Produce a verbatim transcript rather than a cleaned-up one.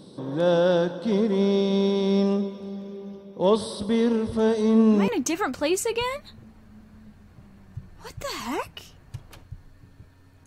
Am I in a different place again? What the heck?